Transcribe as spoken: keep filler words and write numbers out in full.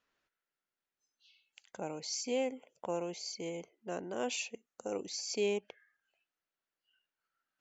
карусель карусель на нашей карусель